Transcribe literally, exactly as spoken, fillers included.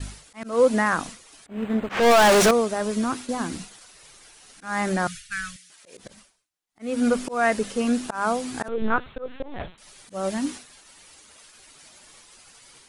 I am old now, and even before I was old I was not young. I am now foul favored, and even before I became foul I was not so fair. Well then?